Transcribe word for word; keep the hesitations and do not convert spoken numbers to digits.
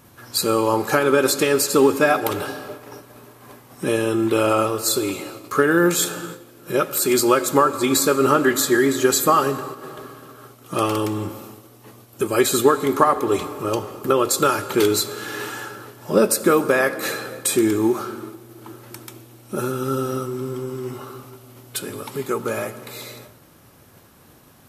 So I'm kind of at a standstill with that one. And uh, let's see, printers. Yep, See's Lexmark Z seven hundred series just fine. Um, device is working properly. Well, no, it's not, because let's go back to. Um, tell you what, let me go back.